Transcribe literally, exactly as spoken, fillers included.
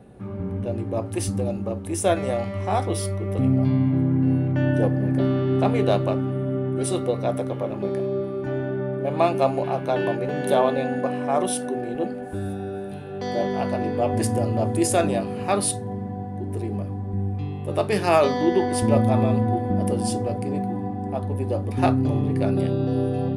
dan dibaptis dengan baptisan yang harus kuterima. Jawab mereka, kami dapat. Yesus berkata kepada mereka, memang kamu akan meminum cawan yang harus kuminum dan akan dibaptis dengan baptisan yang harus kuterima. Tetapi hal duduk di sebelah kananku atau di sebelah kiriku, aku tidak berhak memberikannya.